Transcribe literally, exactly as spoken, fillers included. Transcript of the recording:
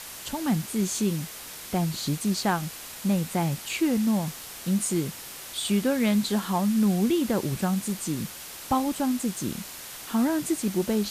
充满自信，但实际上内在怯懦，因此许多人只好努力地武装自己，包装自己，好让自己不被